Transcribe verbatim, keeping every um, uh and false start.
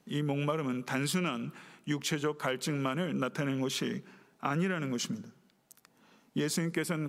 이 목마름은 단순한 육체적 갈증만을 나타내는 것이 아니라는 것입니다. 예수님께서는